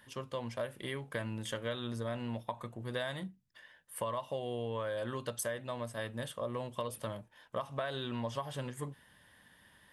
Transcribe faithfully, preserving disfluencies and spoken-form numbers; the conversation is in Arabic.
شرطة ومش عارف ايه، وكان شغال زمان محقق وكده يعني. فراحوا قالوا له طب ساعدنا، وما ساعدناش، قال لهم خلاص تمام. راح بقى المشرحة عشان يشوف